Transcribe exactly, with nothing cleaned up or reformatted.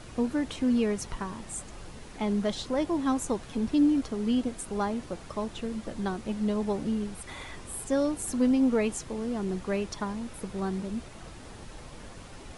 Over two years passed, and the Schlegel household continued to lead its life of cultured but not ignoble ease, still swimming gracefully on the grey tides of London.